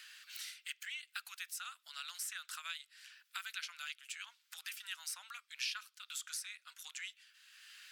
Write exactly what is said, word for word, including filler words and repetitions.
Et puis, à côté de ça, on a lancé un travail avec la Chambre d'agriculture pour définir ensemble une charte de ce que c'est un produit